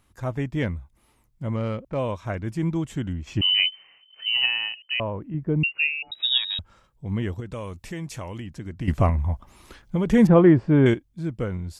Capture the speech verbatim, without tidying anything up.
咖啡店，那么到海的京都去旅行，到一根，我们也会到天桥立这个地方哈。那么天桥立是日本